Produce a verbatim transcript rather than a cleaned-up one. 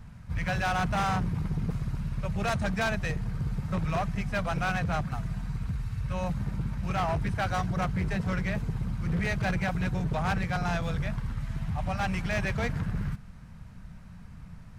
निकल जा रहा था तो पूरा थक जा रहे थे, तो ब्लॉग ठीक से बन रहा नहीं था अपना। तो पूरा ऑफिस का काम पूरा पीछे छोड़ के कुछ भी करके अपने को बाहर निकलना है बोल के अपन ना निकले। देखो एक